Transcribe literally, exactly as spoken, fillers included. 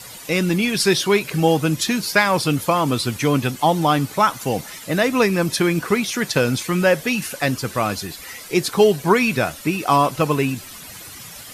In the news this week, more than two thousand farmers have joined an online platform enabling them to increase returns from their beef enterprises. It's called Breeder, B R E E